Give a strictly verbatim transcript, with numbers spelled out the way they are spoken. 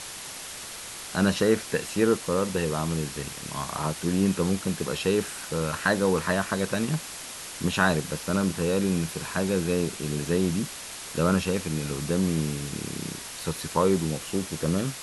انا شايف تأثير القرار ده هيبقى عامل ازاي. ما هتقولي انت ممكن تبقى شايف آه، حاجة والحقيقة حاجة تانية. مش عارف، بس انا متهيألي ان في الحاجة زي اللي زي دي، لو انا شايف ان اللي قدامي ساتسفايد ومبسوط وتمام،